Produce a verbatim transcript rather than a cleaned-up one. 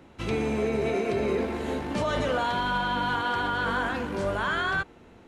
Vagy lángolás.